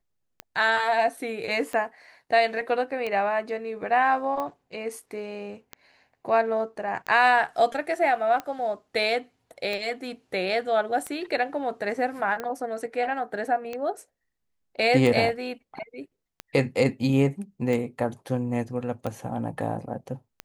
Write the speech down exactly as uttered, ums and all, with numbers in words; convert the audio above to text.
Ah, sí, esa. También recuerdo que miraba a Johnny Bravo, este, ¿cuál otra? Ah, otra que se llamaba como Ted, Ed y Ted o algo así, que eran como tres hermanos o no sé qué eran, o tres amigos. Sí, Ed, era Eddie, Teddy. Ed, Ed y Ed de Cartoon Network la pasaban a cada rato.